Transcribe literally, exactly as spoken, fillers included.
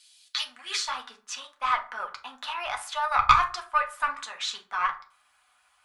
I wish I could take that boat and carry Estrella off to Fort Sumter, she thought.